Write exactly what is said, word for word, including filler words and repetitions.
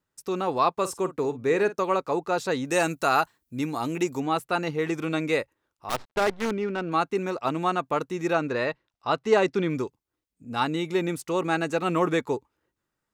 ವಸ್ತುನ ವಾಪಸ್ ಕೊಟ್ಟು ಬೇರೆದ್ ತಗೊಳಕ್ ಅವ್ಕಾಶ ಇದೆ ಅಂತ ನಿಮ್ ಅಂಗ್ಡಿ ಗುಮಾಸ್ತನೇ ಹೇಳಿದ್ರು ನಂಗೆ. ಅಷ್ಟಾಗ್ಯೂ ನೀವ್ ನನ್ ಮಾತಿನ್ಮೇಲ್ ಅನುಮಾನ ಪಡ್ತಿದೀರ ಅಂದ್ರೆ ಅತಿ ಆಯ್ತು ನಿಮ್ದು. ನಾನೀಗ್ಲೇ ನಿಮ್ ಸ್ಟೋರ್ ಮ್ಯಾನೇಜರ್ನ ನೋಡ್ಬೇಕು.